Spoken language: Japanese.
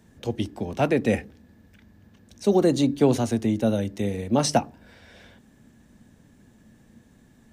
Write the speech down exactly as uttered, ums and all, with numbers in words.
トピックを立てて、そこで実況させていただいてました。